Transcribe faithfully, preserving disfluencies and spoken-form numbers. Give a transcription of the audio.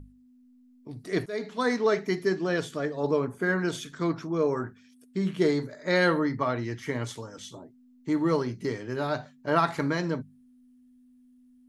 if they played like they did last night, although in fairness to Coach Willard, he gave everybody a chance last night. He really did. And I and I commend him